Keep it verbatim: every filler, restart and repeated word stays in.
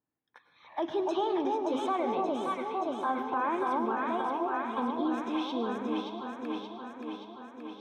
A contains the settlements of Barnes Wide and East Sheen.